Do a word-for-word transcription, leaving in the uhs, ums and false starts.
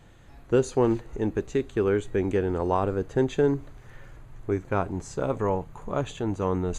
This one in particular has been getting a lot of attention. We've gotten several questions on this